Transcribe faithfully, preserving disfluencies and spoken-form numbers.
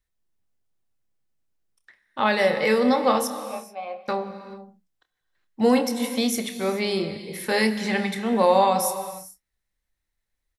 Olha, eu não gosto de heavy metal. Muito difícil, tipo, eu ouvir funk, geralmente eu não gosto.